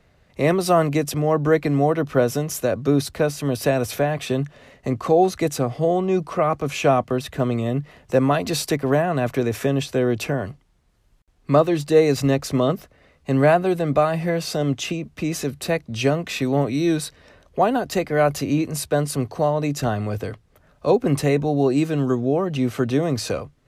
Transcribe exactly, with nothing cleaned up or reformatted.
Amazon gets more brick-and-mortar presence that boosts customer satisfaction, and Kohl's gets a whole new crop of shoppers coming in that might just stick around after they finish their return. Mother's Day is next month, and rather than buy her some cheap piece of tech junk she won't use, why not take her out to eat and spend some quality time with her? OpenTable will even reward you for doing so.